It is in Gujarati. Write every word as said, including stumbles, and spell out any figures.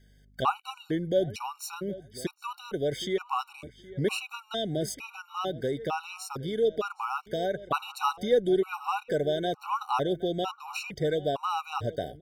કાયદર લિન્ડબર્ગ જોન્સન સિત્તોતેર વર્ષીય પાદરી મિશિગનના મસ્કેગનમાં ગઈકાલે સગીરો પર બળાત્કાર અને જાતીય દુર્વ્યવહાર કરવાના ત્રણ આરોપોમાં દોષી ઠેરવવામાં આવ્યા હતા.